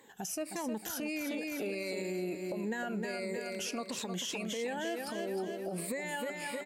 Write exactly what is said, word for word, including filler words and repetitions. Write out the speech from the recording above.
הספר מתחיל אומנם בשנות החמישים בערך, הוא עובר